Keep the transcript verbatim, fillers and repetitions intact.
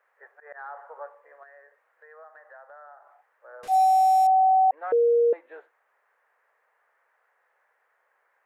इसलिए आपको भक्तिमय सेवा में ज़्यादा not just